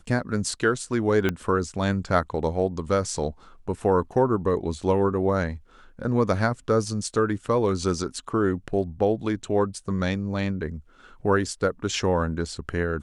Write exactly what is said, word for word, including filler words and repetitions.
The captain scarcely waited for his land tackle to hold the vessel before a quarter-boat was lowered away, and with a half-dozen sturdy fellows as its crew pulled boldly towards the main landing, where he stepped ashore and disappeared.